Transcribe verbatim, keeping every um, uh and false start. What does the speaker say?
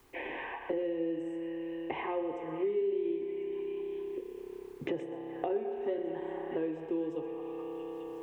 is how it's really just opened those doors of